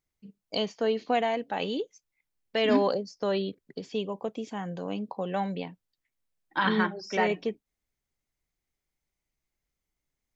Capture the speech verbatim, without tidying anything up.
Estoy fuera del país, ¿Mm? pero estoy, sigo cotizando en Colombia. No Ajá, sé claro. qué